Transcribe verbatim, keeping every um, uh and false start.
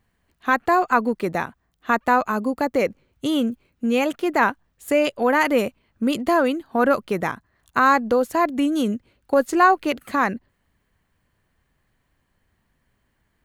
ᱦᱟᱛᱟᱣ ᱟᱹᱜᱩ ᱠᱮᱫᱟ ᱾ ᱦᱟᱛᱟᱣ ᱟᱹᱜᱩ ᱠᱟᱛᱮᱫ ᱤᱧ ᱧᱮᱞ ᱠᱮᱫᱟ ᱥᱮ ᱚᱲᱟᱜ ᱨᱮ ᱢᱤᱫ ᱫᱷᱟᱣ ᱤᱧ ᱦᱚᱨᱚᱜ ᱠᱮᱫᱟ ᱟᱨ ᱫᱚᱥᱟᱨ ᱫᱤᱱᱤᱧ ᱠᱚᱪᱞᱟᱣ ᱠᱮᱫ ᱠᱷᱟᱱ